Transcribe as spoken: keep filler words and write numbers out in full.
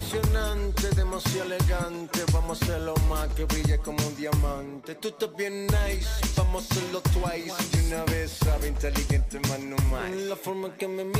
Demasiado elegante, vamos a hacerlo más que brille como un diamante. Tú estás bien nice, vamos a hacerlo twice. Y una vez sabe inteligente más no más. La forma que me